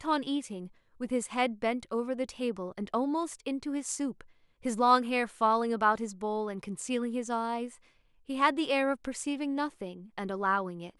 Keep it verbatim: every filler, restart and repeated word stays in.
kept on eating, with his head bent over the table and almost into his soup, his long hair falling about his bowl and concealing his eyes. He had the air of perceiving nothing and allowing it.